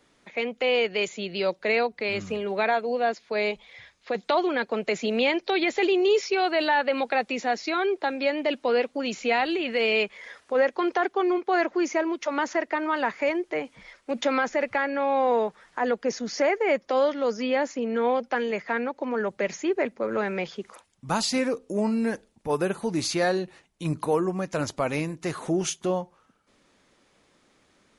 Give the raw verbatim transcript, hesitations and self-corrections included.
La gente decidió, creo que mm. sin lugar a dudas fue, fue todo un acontecimiento y es el inicio de la democratización también del Poder Judicial y de poder contar con un Poder Judicial mucho más cercano a la gente, mucho más cercano a lo que sucede todos los días y no tan lejano como lo percibe el pueblo de México. ¿Va a ser un Poder Judicial incólume, transparente, justo?